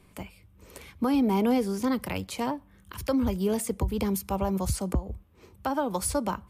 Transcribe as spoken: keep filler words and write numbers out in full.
Moje jméno je Zuzana Krajča a v tomhle díle si povídám s Pavlem Vosobou. Pavel Vosoba